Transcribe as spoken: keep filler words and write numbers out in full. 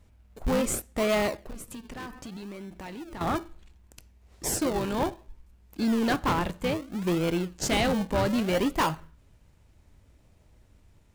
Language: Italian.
queste, questi tratti di mentalità sono in una parte veri, c'è un po' di verità.